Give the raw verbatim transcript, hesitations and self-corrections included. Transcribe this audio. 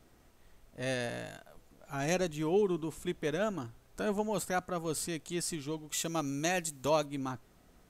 é, a era de ouro do fliperama. Então eu vou mostrar para você aqui esse jogo que chama Mad Dog Machine.